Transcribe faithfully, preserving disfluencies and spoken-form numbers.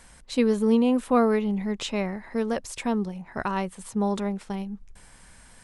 She was leaning forward in her chair, her lips trembling, her eyes a smoldering flame.